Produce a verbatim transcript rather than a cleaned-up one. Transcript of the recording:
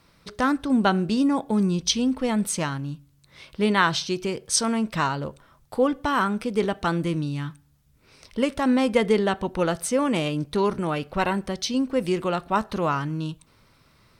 soltanto un bambino ogni cinque anziani. Le nascite sono in calo, colpa anche della pandemia. L'età media della popolazione è intorno ai quarantacinque virgola quattro anni.